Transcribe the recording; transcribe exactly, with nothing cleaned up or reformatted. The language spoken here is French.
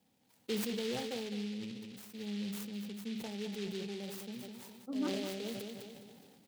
Et c'est d'ailleurs, hem, si on si on continue de parler de des relations, Mmh mh. heu